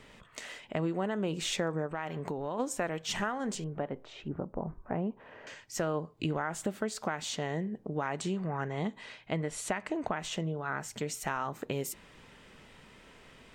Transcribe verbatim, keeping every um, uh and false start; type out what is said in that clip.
And we want to make sure we're writing goals that are challenging but achievable, right? So you ask the first question, why do you want it? And the second question you ask yourself is,